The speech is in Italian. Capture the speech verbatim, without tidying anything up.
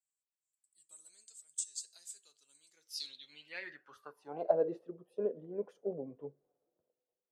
Il Parlamento francese ha effettuato la migrazione di un migliaio di postazioni alla distribuzione Linux Ubuntu.